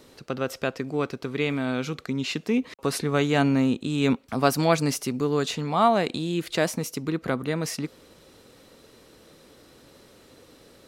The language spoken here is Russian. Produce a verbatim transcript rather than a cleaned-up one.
по двадцать пятый год, это время жуткой нищеты послевоенной, и возможностей было очень мало, и, в частности, были проблемы с